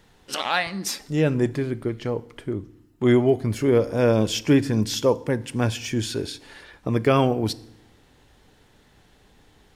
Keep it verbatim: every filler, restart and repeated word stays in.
Signs. Yeah, and they did a good job too. We were walking through a, a street in Stockbridge, Massachusetts, and the government was